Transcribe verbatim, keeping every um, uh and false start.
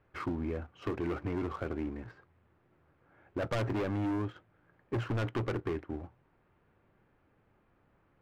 lluvia sobre los negros jardines. La patria, amigos, es un acto perpetuo.